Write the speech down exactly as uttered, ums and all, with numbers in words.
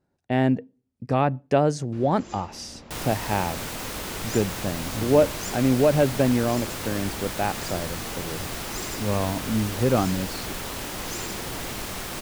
And God does want us to have good things. What, I mean, what has been your own experience with that side of the word? Well, you hit on this.